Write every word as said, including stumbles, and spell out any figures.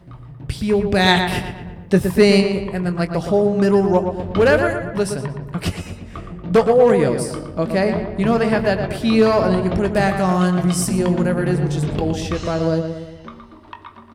peel back the thing, and then like the whole middle roll, whatever. Listen, okay. The Oreos, okay? You know they have that peel, and then you can put it back on, reseal, whatever it is, which is bullshit, by the way.